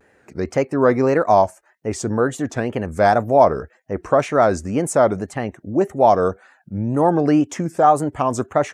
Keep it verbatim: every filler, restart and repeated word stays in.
They take the regulator off, they submerge their tank in a vat of water. They pressurize the inside of the tank with water, normally two thousand pounds of pressure.